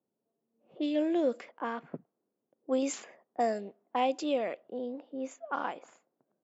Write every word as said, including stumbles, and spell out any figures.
He looked up with an idea in his eyes.